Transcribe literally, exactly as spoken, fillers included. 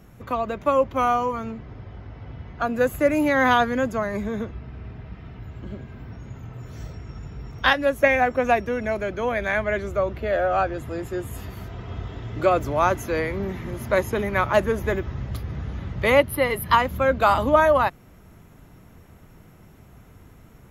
We called it Popo, and I'm just sitting here having a drink. I'm just saying that because I do know they're doing that, but I just don't care. Obviously, it's just God's watching, especially now. I just did it. Bitches, I forgot who I was.